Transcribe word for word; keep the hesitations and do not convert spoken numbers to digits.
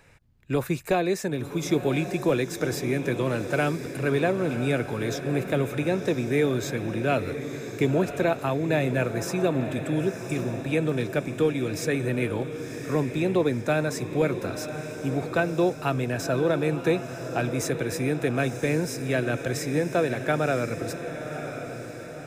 Los fiscales en el juicio político al expresidente Donald Trump revelaron el miércoles un escalofriante video de seguridad que muestra a una enardecida multitud irrumpiendo en el Capitolio el seis de enero, rompiendo ventanas y puertas y buscando amenazadoramente al vicepresidente Mike Pence y a la presidenta de la Cámara de Representantes.